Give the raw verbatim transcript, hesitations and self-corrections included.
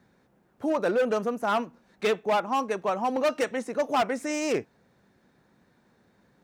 พูดแต่เรื่องเดิมซ้ำๆเก็บกวาดห้องเก็บกวาดห้องมึงก็เก็บไปสิก็กวาดไปสิ